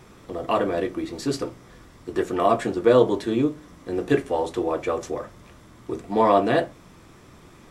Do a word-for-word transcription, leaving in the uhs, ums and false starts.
on an automatic greasing system, the different options available to you, and the pitfalls to watch out for. With more on that,